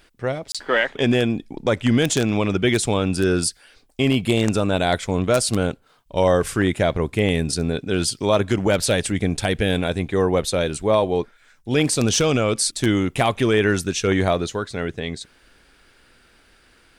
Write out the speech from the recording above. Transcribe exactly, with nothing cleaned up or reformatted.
perhaps? Correct. And then, like you mentioned, one of the biggest ones is any gains on that actual investment are free capital gains. And there's a lot of good websites where you can type in, I think your website as well, well, links on the show notes to calculators that show you how this works and everything.